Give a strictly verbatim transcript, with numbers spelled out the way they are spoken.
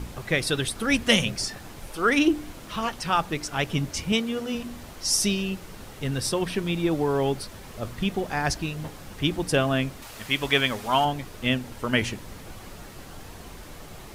Okay, so there's three things, three hot topics I continually see in the social media worlds of people asking, people telling, and people giving wrong information.